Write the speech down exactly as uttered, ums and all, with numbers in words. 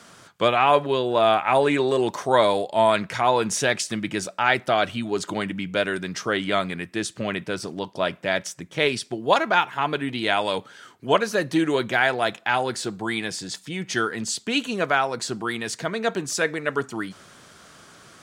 But I will, uh, I'll eat a little crow on Colin Sexton because I thought he was going to be better than Trae Young, and at this point it doesn't look like that's the case. But what about Hamidou Diallo? What does that do to a guy like Alex Abrines' future? And speaking of Alex Abrines, coming up in segment number three,